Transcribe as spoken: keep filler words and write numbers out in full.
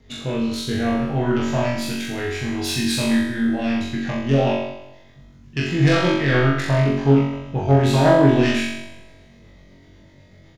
Because we have an over-defined situation, you'll see some of your lines become yellow. If you have an error trying to put a horizontal relation